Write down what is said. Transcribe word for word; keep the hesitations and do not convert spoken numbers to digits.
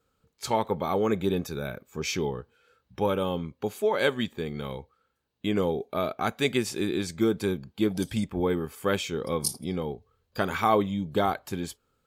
talk about, I want to get into that for sure. But um, before everything, though, you know, uh, I think it's it's good to give the people a refresher of, you know, kind of how you got to this